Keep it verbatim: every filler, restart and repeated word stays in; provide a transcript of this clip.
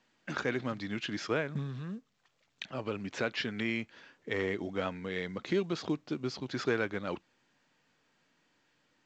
חלק מהמדיניות של ישראל, אבל מצד שני הוא גם מכיר בזכות, בזכות ישראל להגנה.